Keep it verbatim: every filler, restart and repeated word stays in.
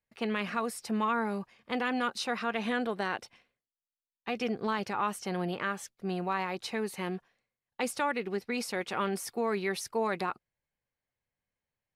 in my house tomorrow, and I'm not sure how to handle that. I didn't lie to Austin when he asked me why I chose him. I started with research on score your score dot com.